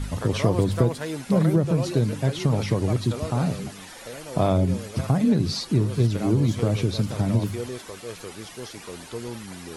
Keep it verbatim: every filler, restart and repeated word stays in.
internal struggles, but well, you referenced an external struggle, which is time. Um, time is, is, is really precious, and time is